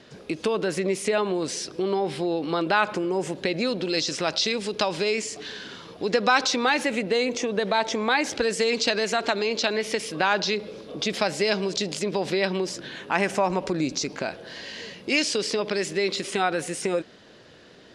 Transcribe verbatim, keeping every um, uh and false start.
E todas iniciamos um novo mandato, um novo período legislativo, talvez o debate mais evidente, o debate mais presente era exatamente a necessidade de fazermos, de desenvolvermos a reforma política. Isso, senhor presidente, senhoras e senhores,